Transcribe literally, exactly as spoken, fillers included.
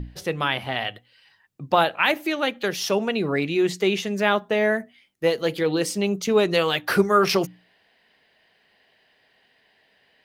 in my head, but I feel like there's so many radio stations out there that like you're listening to it and they're like commercial